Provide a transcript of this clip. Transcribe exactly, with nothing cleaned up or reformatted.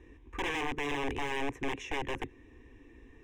put a rubber band on the end to make sure it doesn't